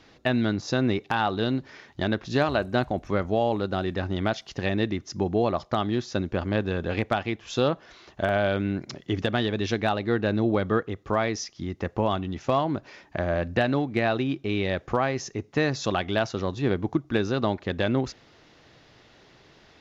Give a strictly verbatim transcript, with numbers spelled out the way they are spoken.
Edmondson et Allen. Il y en a plusieurs là-dedans qu'on pouvait voir là, dans les derniers matchs qui traînaient des petits bobos. Alors, tant mieux si ça nous permet de, de réparer tout ça. Euh, évidemment, il y avait déjà Gallagher, Danault, Weber et Price qui n'étaient pas en uniforme. Euh, Danault, Galley et euh, Price étaient sur la glace aujourd'hui. Il y avait beaucoup de plaisir. Donc, Danault